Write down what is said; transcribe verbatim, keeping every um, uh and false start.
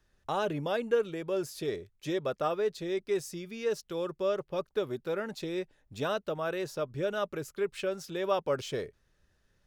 આ remainder labels છે જે બતાવે છે કે સીવીએસ સ્ટોર પર ફક્ત વિતરણ છે જ્યાં તમારે સભ્યના પ્રિસ્ક્રિપ્શન્સ લેવા પડશે.